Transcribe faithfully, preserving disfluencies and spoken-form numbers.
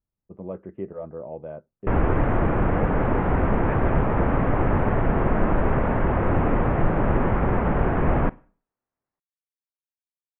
with an electric heater under all that.